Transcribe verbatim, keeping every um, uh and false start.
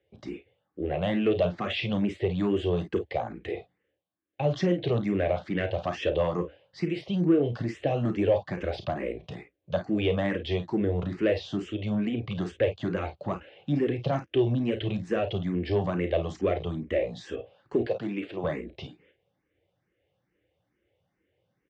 Un anello dal fascino misterioso e toccante. Al centro di una raffinata fascia d'oro si distingue un cristallo di rocca trasparente, da cui emerge come un riflesso su di un limpido specchio d'acqua il ritratto miniaturizzato di un giovane dallo sguardo intenso, con capelli fluenti.